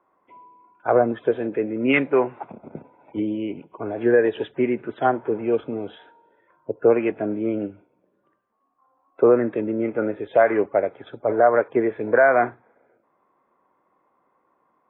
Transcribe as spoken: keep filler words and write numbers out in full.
abra nuestros entendimientos y con la ayuda de su Espíritu Santo Dios nos otorgue también todo el entendimiento necesario para que su palabra quede sembrada